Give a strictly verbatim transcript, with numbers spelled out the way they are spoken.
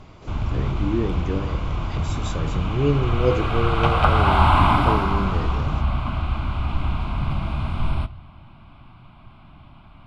I mean, do you enjoy exercising? You mean what, what, what, what, what do you mean that?